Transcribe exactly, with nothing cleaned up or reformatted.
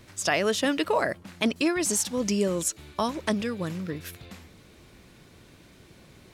stylish home decor, and irresistible deals, all under one roof.